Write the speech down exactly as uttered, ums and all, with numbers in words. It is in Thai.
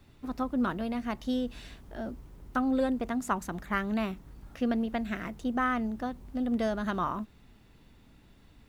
ขอโทษคุณหมอด้วยนะคะที่ต้องเลื่อนไปตั้ง สองสาม ครั้งแน่คือมันมีปัญหาที่บ้านก็เรื่องเดิมๆอะค่ะหมอ